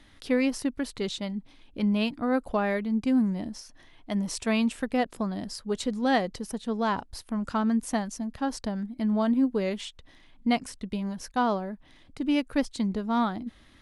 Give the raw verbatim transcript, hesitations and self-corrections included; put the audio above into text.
curious superstition, innate or acquired in doing this, and the strange forgetfulness which had led to such a lapse from common sense and custom in one who wished, next to being a scholar, to be a Christian divine.